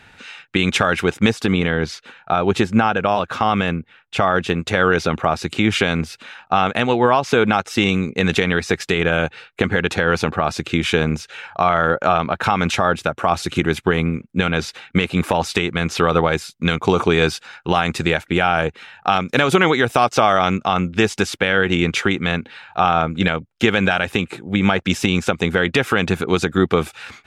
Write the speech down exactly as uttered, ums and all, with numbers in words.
being charged with misdemeanors, uh, which is not at all a common charge in terrorism prosecutions. Um, and what we're also not seeing in the January sixth data compared to terrorism prosecutions are um, a common charge that prosecutors bring, known as making false statements, or otherwise known colloquially as lying to the F B I. Um, and I was wondering what your thoughts are on on this disparity in treatment, um, you know, given that I think we might be seeing something very different if it was a group of